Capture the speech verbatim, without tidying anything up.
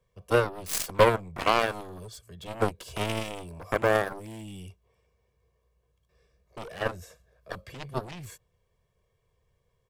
But then we Simone Biles, Regina King, Muhammad Ali. As a people, we've